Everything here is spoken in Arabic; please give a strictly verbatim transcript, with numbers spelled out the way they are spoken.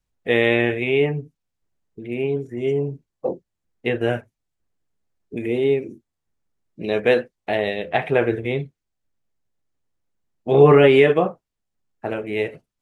آه غين. غين غين. ايه ده؟ غين. نبات، آه أكلة بالغين. قريبة. حلويات.